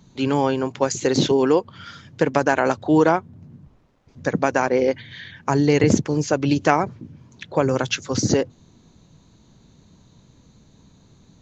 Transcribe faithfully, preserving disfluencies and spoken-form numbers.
di noi non può essere solo per badare alla cura, per badare alle responsabilità, qualora ci fosse